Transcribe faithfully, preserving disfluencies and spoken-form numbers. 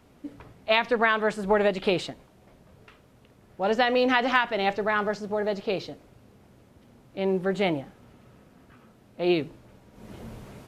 after Brown versus Board of Education? What does that mean had to happen after Brown versus Board of Education in Virginia? A U.